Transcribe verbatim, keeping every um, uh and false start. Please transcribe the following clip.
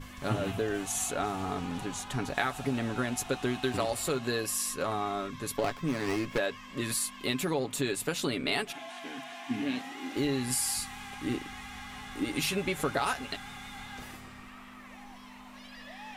Uh, there's um, there's tons of African immigrants, but there, there's also this uh, this black community that is integral to, especially in Manchester, is it, it shouldn't be forgotten.